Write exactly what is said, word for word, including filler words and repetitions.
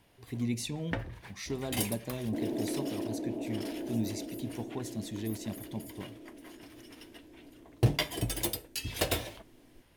prédilection, ton cheval de bataille en quelque sorte. Alors est-ce que tu peux nous expliquer pourquoi c'est un sujet aussi important pour toi ?